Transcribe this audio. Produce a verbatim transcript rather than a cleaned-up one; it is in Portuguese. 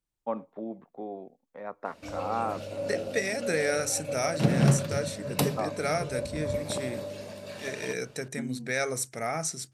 ônibus público é atacado. Depedra é a cidade, né? A cidade fica depedrada. Aqui a gente é, até temos belas praças,